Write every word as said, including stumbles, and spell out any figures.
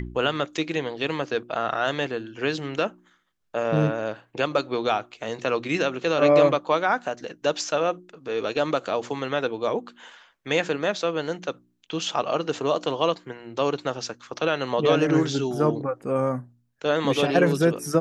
ولما بتجري من غير ما تبقى عامل الريزم ده مم. آه، جنبك بيوجعك. يعني انت لو جريت قبل كده ولقيت اه. جنبك وجعك هتلاقي ده بسبب بيبقى جنبك او فم المعدة بيوجعوك مية في المية بسبب ان انت بتدوس على الارض في الوقت الغلط من دورة نفسك. فطلع ان الموضوع ليه يعني مش رولز و بتظبط، اه. طلع ان الموضوع مش ليه عارف رولز ازاي بقى.